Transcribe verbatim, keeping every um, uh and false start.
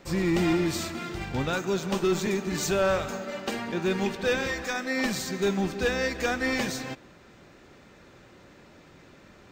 Μονάχος μου το ζήτησα και δεν μου φταίει κανείς, δεν μου φταίει κανείς.